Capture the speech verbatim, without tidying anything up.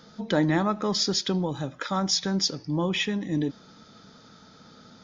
A dynamical system will have constants of motion and